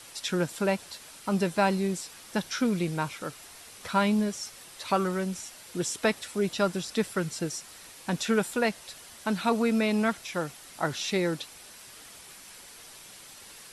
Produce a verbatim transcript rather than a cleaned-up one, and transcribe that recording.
to reflect on the values that truly matter: kindness, tolerance, respect for each other's differences, and to reflect on how we may nurture our shared